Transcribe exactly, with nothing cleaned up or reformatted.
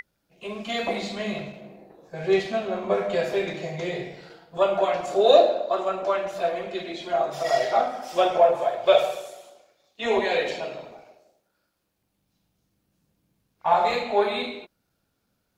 इनके बीच में rational number कैसे लिखेंगे? वन पॉइंट फोर और वन पॉइंट सेवन के बीच में आंसर आएगा वन पॉइंट फाइव, बस ये हो गया रेशनल नंबर। आगे कोई